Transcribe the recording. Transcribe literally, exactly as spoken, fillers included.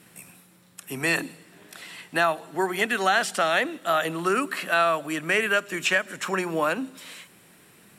Amen. Now, where we ended last time uh, in Luke, uh, we had made it up through chapter twenty-one.